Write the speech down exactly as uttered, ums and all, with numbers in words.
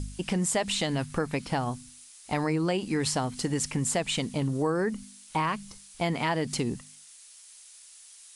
a conception of perfect health, and relate yourself to this conception in word, act, and attitude.